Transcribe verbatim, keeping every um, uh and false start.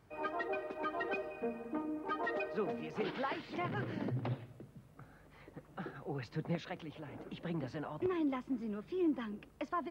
So, wir sind gleich, Herr. Oh, es tut mir schrecklich leid. Ich bringe das in Ordnung. Nein, lassen Sie nur. Vielen Dank. Es war